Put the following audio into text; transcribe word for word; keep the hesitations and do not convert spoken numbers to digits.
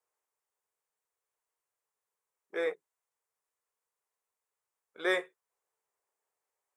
ليه؟ ليه؟